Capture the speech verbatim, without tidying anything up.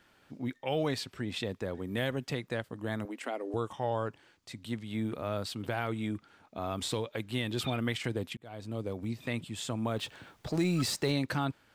We always appreciate that. We never take that for granted. We try to work hard to give you uh, some value. Um, so again, just want to make sure that you guys know that we thank you so much. Please stay in contact.